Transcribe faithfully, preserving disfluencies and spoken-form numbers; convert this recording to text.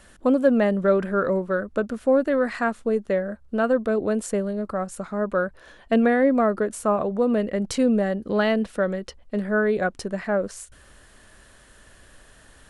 One of the men rowed her over, but before they were halfway there, another boat went sailing across the harbor, and Mary Margaret saw a woman and two men land from it and hurry up to the house.